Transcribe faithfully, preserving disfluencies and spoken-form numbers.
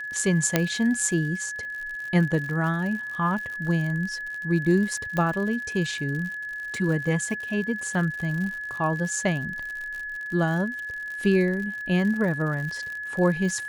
Sensation ceased, and the dry, hot winds reduced bodily tissue to a desiccated something called a saint, loved, feared, and reverenced for his